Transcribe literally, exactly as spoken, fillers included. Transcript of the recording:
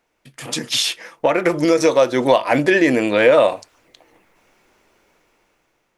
갑자기 와르르 무너져가지고 안 들리는 거예요.